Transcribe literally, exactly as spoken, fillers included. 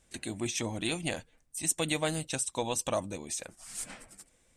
таки вищого рівня, ці сподівання частково справдилися.